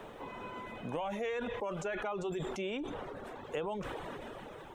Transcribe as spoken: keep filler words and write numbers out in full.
গ্রহের পর্যায়কাল যদি টি এবং